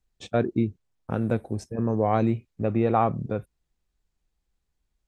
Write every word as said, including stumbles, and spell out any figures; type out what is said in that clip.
شرقي. عندك وسام ابو علي ده بيلعب.